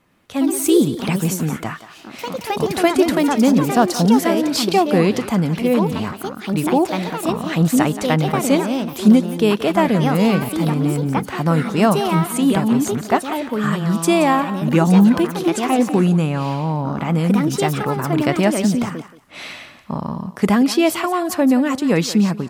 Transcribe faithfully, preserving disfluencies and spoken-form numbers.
can see라고 했습니다. twenty twenty는 여기서 정사의 시력을 뜻하는 표현이에요. 그리고 어, hindsight라는 것은 뒤늦게 깨달음을 나타내는 단어이고요. can see라고 했으니까 아, 이제야 명백히 잘 보이네요 라는 문장으로 마무리가 되었습니다. 어, 그 당시의 상황 설명을 아주 열심히 하고